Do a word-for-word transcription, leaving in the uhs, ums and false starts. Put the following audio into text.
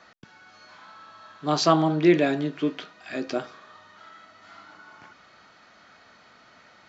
На самом деле они тут это